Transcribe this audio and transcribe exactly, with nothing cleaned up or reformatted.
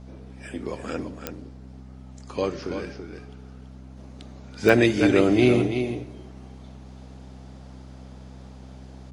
یعنی واقعا کار شده. زن ایرانی